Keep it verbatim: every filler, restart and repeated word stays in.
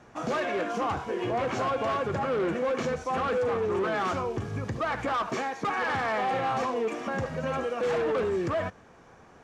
Plenty of time. Right side by the move. No comes around. Back up. Bang!